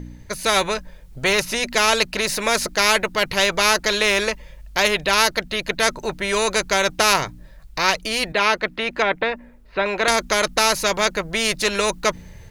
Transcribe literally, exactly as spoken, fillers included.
लोकसभ बेसी काल क्रिसमस कार्ड पठयबाक लेल एहि डाक टिकटक उपयोग करताह, आ ई डाक टिकट संग्रहकर्ता सभक बीच लोकप्रिय